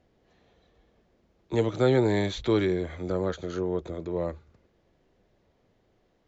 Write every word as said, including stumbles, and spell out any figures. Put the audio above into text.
необыкновенные истории домашних животных два